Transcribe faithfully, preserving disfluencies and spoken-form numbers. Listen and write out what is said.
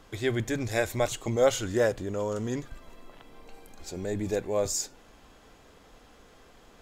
here we didn't have much commercial yet, you know what I mean? So maybe that was